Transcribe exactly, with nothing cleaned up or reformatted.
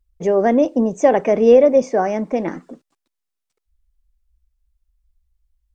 Giovane iniziò la carriera dei suoi antenati.